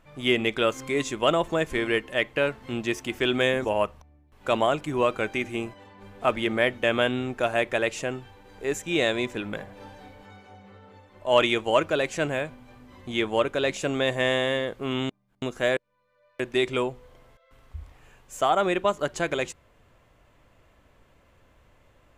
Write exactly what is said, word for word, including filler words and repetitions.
ये Nicolas Cage one of my favourite actor, जिसकी फिल्में बहुत कमाल की हुआ करती थी। अब ये मैट डेमन का है कलेक्शन, इसकी एवी फिल्म है और ये वॉर कलेक्शन है। ये वॉर कलेक्शन में है, खैर देख लो, सारा मेरे पास अच्छा कलेक्शन